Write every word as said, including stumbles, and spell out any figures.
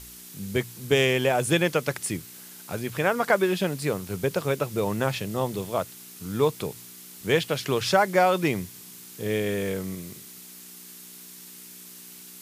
בלאזן את התקציב. אז מבחינת מכבי ראשון לציון, ובטח ובטח בעונה של נועם דוברת, לא טוב. ויש לה שלושה גארדים,